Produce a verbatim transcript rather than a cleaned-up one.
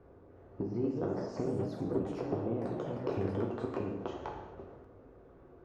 These are the scenes from which the man came to engage.